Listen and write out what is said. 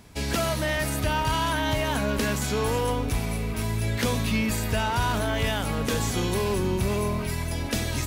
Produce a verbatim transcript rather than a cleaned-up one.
Come stai adesso? Con chi stai adesso?